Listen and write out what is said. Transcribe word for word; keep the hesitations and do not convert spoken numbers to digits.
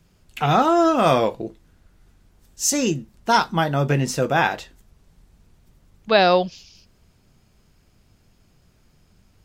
Oh. See, that might not have been so bad. Well...